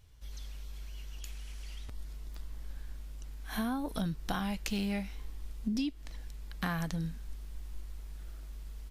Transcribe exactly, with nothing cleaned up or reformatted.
Haal een paar keer diep adem.